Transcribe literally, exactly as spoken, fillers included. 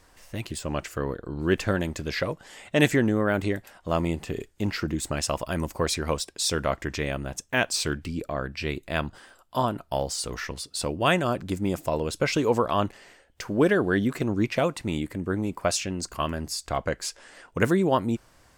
Thank you so much for returning to the show. And if you're new around here, allow me to introduce myself. I'm, of course, your host, Sir Doctor J M. That's at Sir D R J M on all socials. So why not give me a follow, especially over on Twitter, where you can reach out to me. You can bring me questions, comments, topics, whatever you want me